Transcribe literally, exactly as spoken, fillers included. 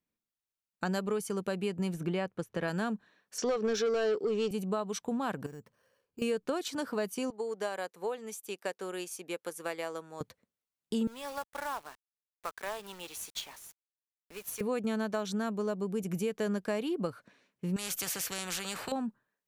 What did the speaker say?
Она бросила победный взгляд по сторонам, словно желая увидеть бабушку Маргарет. Её точно хватил бы удар от вольностей, которые себе позволяла Мод. Имела право, по крайней мере сейчас. Ведь сегодня она должна была бы быть где-то на Карибах вместе со своим женихом